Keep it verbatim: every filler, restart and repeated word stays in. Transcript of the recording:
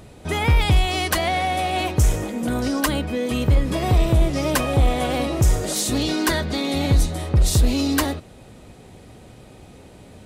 Baby, I know you ain't believe it lately. The sweet nothings, the sweet nothings.